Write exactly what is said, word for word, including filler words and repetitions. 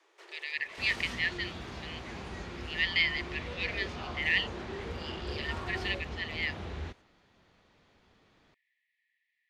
coreografías que se hacen son un nivel de, de performance literal y, y a lo mejor eso es lo que hace el video.